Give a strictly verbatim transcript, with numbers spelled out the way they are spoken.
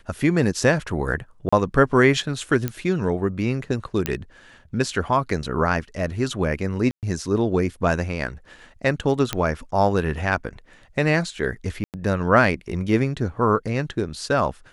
A few minutes afterward, while the preparations for the funeral were being concluded, Mister Hawkins arrived at his wagon leading his little waif by the hand, and told his wife all that had happened, and asked her if he had done right in giving to her and to himself